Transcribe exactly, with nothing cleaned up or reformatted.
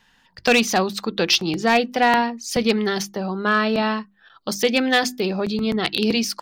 ktorý sa uskutoční zajtra, sedemnásteho mája o sedemnástej hodine na ihrisku